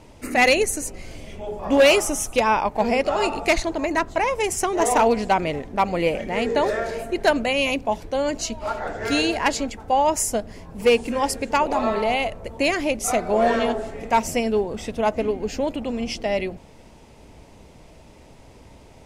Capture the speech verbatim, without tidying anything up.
diferenças, doenças que ocorrem, e questão também da prevenção da saúde da, da mulher, né? Então, e também é importante que a gente possa ver que no Hospital da Mulher tem a Rede Cegônia, que está sendo estruturada pelo, junto do Ministério